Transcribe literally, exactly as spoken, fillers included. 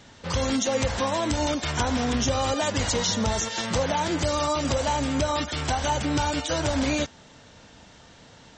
کنجای پامون همونجا لب چشم است، بلندم بلندم فقط من تو رو می